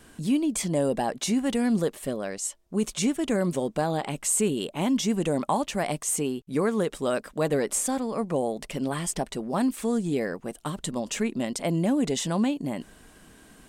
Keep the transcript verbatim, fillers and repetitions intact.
You need to know about Juvederm lip fillers. With Juvederm Volbella X C and Juvederm Ultra X C, your lip look, whether it's subtle or bold, can last up to one full year with optimal treatment and no additional maintenance.